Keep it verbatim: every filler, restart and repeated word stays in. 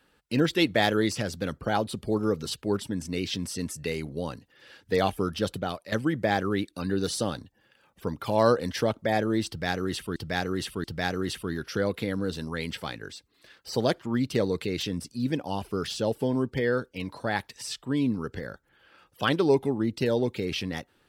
Interstate Batteries has been a proud supporter of the Sportsman's Nation since day one. They offer just about every battery under the sun, from car and truck batteries to batteries for to batteries for to batteries for your trail cameras and rangefinders. Select retail locations even offer cell phone repair and cracked screen repair. Find a local retail location at